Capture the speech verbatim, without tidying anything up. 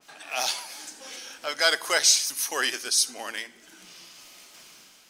Uh, I've got a question for you this morning.